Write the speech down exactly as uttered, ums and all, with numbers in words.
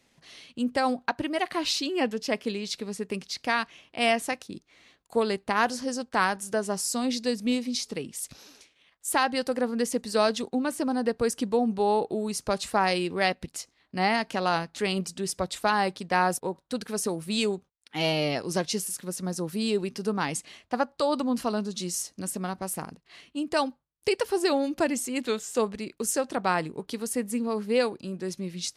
Então, a primeira caixinha do checklist que você tem que ticar é essa aqui. Coletar os resultados das ações de dois mil e vinte e três. Sabe, eu tô gravando esse episódio uma semana depois que bombou o Spotify Wrapped, né? Aquela trend do Spotify que dá tudo que você ouviu, é, os artistas que você mais ouviu e tudo mais. Tava todo mundo falando disso na semana passada. Então, tenta fazer um parecido sobre o seu trabalho, o que você desenvolveu em dois mil e vinte e três.